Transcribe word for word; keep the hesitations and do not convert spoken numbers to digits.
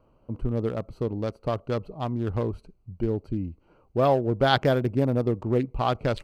Welcome to another episode of Let's Talk Dubs. I'm your host, Bill T. Well, we're back at it again. Another great podcast